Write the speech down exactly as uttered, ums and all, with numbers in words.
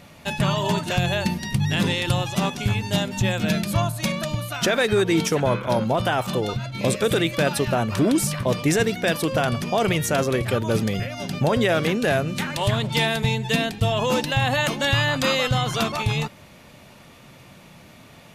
Csevegődíj csomag a Matávtól. Az ötödik perc után húsz, a tizedik perc után harminc százalék kedvezmény. Mondj el mindent! Mondj el mindent, ahogy lehet, nem él az, aki...